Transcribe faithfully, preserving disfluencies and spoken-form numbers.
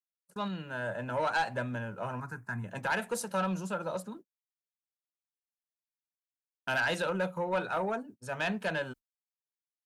اصلا آه، ان هو اقدم من الاهرامات التانية. انت عارف قصة هرم زوسر ده اصلا؟ انا عايز اقول لك، هو الاول زمان كان